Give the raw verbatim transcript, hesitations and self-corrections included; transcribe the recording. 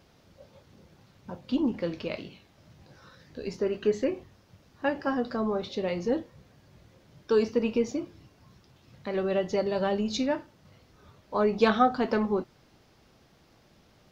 आपकी निकल के आई है। तो इस तरीके से हल्का हल्का मॉइस्चराइज़र, तो इस तरीके से एलोवेरा जेल लगा लीजिएगा और यहाँ ख़त्म हो